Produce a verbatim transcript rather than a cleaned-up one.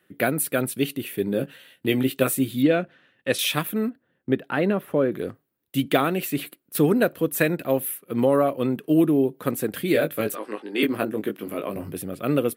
ganz, ganz wichtig finde, nämlich, dass sie hier es schaffen, mit einer Folge, die gar nicht sich zu hundert Prozent auf Mora und Odo konzentriert, weil es auch noch eine Nebenhandlung gibt und weil auch noch ein bisschen was anderes